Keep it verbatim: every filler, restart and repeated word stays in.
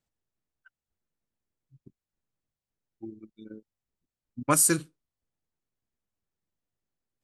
ممثل.